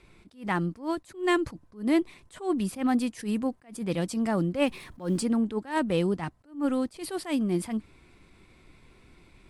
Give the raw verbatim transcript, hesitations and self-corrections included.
경기 남부, 충남 북부는 초미세먼지 주의보까지 내려진 가운데 먼지 농도가 매우 나쁨으로 치솟아 있는 상태.